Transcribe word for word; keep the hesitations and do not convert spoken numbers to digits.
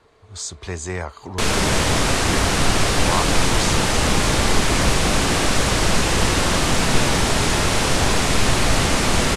se plaisait à rouler.